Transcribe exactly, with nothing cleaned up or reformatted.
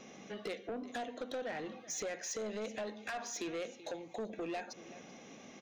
Mediante un arco toral se accede al ábside con cúpula